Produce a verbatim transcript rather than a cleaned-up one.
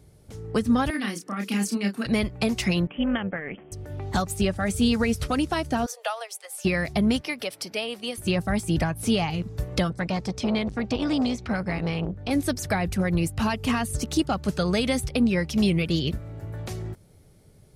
with modernized broadcasting equipment and trained team members. Help C F R C raise twenty-five thousand dollars this year and make your gift today via C F R C dot C A. Don't forget to tune in for daily news programming and subscribe to our news podcasts to keep up with the latest in your community.